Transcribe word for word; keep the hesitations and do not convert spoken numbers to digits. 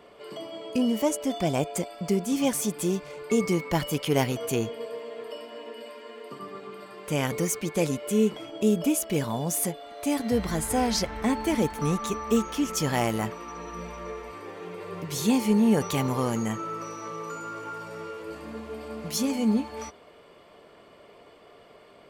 Une vaste palette de diversité et de particularités. Terre d'hospitalité et d'espérance, terre de brassage interethnique et culturel. Bienvenue au Cameroun. Bienvenue